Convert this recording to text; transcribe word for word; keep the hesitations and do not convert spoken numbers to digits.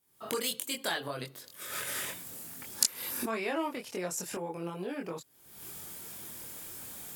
På riktigt allvarligt. Vad är de viktigaste frågorna nu då?